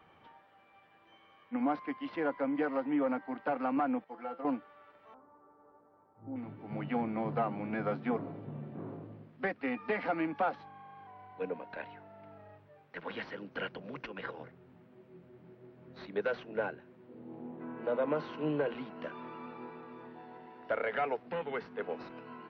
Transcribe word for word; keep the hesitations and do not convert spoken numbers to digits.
Nomás que quisiera cambiarlas me iban a cortar la mano por ladrón. Uno como yo no da monedas de oro. Vete, déjame en paz. Bueno, Macario, te voy a hacer un trato mucho mejor. Si me das un ala, nada más una alita, te regalo todo este bosque.